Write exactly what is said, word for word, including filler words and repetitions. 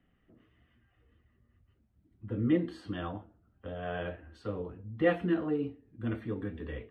the mint smell. Uh, so definitely gonna feel good today.